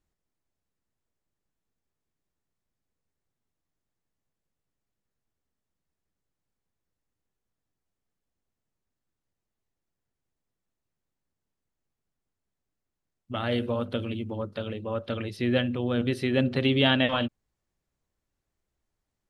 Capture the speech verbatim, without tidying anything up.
भाई बहुत तगड़ी बहुत तगड़ी बहुत तगड़ी, सीजन टू है, अभी सीजन थ्री भी आने वाली।